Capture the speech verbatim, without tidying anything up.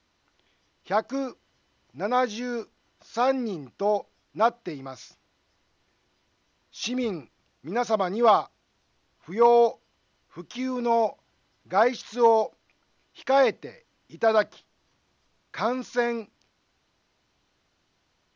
ひゃくななじゅうさんにんとなっています。市民皆様には不要不急の外出を控えていただき、感染